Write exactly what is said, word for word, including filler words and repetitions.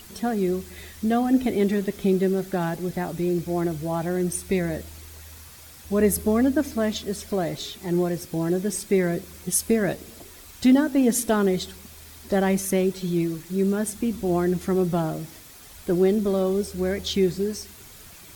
I tell you, no one can enter the kingdom of God without being born of water and Spirit. What is born of the flesh is flesh, and what is born of the Spirit is spirit. Do not be astonished that I say to you, you must be born from above. The wind blows where it chooses,